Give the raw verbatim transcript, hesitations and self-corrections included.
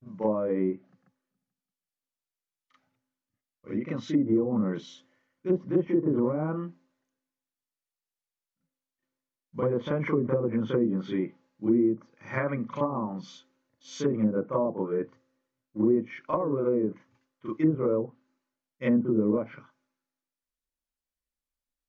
by, well, you can see the owners. This, this shit is ran by the Central Intelligence Agency, with having clowns sitting at the top of it, which are related to Israel and to the Russia.